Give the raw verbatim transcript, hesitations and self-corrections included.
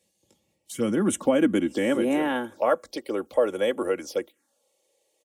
So there was quite a bit of damage. Yeah. Our particular part of the neighborhood is like